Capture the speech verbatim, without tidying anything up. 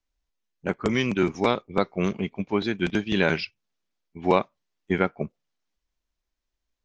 La commune de Void-Vacon est composée de deux villages, Void et Vacon.